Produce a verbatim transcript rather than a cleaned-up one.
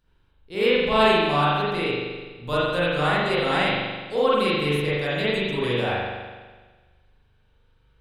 एह् ब्हाई मार्ग ते बंदरगाहें दे राहें होरनें देशें कन्नै बी जुड़े दा ऐ।